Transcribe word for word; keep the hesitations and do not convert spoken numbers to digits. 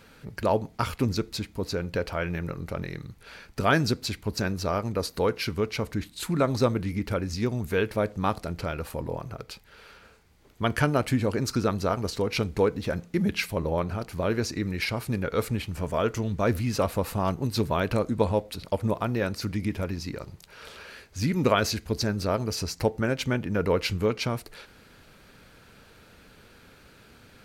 glauben achtundsiebzig Prozent der teilnehmenden Unternehmen. dreiundsiebzig Prozent sagen, dass deutsche Wirtschaft durch zu langsame Digitalisierung weltweit Marktanteile verloren hat. Man kann natürlich auch insgesamt sagen, dass Deutschland deutlich an Image verloren hat, weil wir es eben nicht schaffen, in der öffentlichen Verwaltung, bei Visa-Verfahren und so weiter überhaupt auch nur annähernd zu digitalisieren. siebenunddreißig Prozent sagen, dass das Top-Management in der deutschen Wirtschaft